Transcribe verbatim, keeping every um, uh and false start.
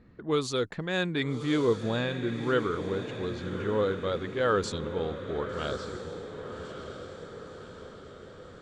It was a commanding view of land and river which was enjoyed by the garrison of Old Fort Massey.